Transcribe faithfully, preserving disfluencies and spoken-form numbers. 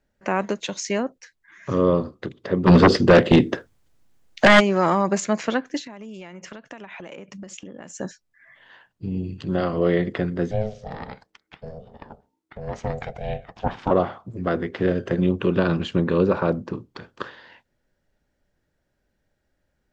تعدد شخصيات. اه، انت بتحب المسلسل ده اكيد. ايوه، اه، بس ما اتفرجتش عليه، يعني اتفرجت على حلقات بس للاسف. مم، لا هو يعني كان لذيذ. مثلا كانت ايه، تروح فرح وبعد كده تاني يوم تقول لا انا مش متجوزة حد وبتاع.